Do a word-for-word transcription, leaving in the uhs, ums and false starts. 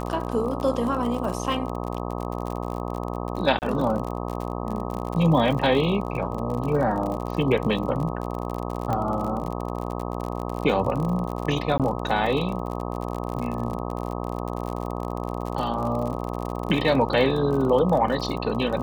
các thứ, tôi thấy hoa vàng trên cỏ xanh. Dạ đúng rồi. Ừ. Nhưng mà em thấy kiểu như là phim Việt mình vẫn uh, kiểu vẫn đi theo một cái uh, đi theo một cái lối mòn đấy chị, kiểu như là